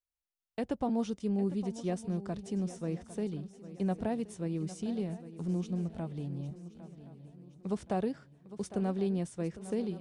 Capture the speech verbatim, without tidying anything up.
Это поможет ему увидеть ясную картину своих целей и направить свои усилия в нужном направлении. Во-вторых, установление своих целей